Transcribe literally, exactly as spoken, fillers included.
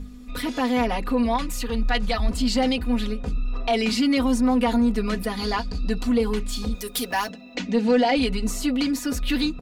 Préparée à la commande sur une pâte garantie jamais congelée. Elle est généreusement garnie de mozzarella, de poulet rôti, de kebab, de volaille et d'une sublime sauce curry.